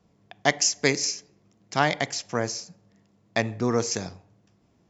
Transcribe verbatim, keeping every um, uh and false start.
Acexspade Thai Express and Duracell